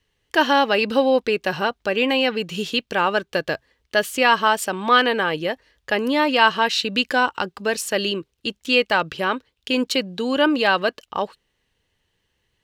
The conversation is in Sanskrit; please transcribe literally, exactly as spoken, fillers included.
कः वैभवोपेतः परिणयविधिः प्रावर्तत, तस्याः सम्माननाय कन्यायाः शिबिका अक्बर् सलीम् इत्येताभ्यां किञ्चित् दूरं यावत् औ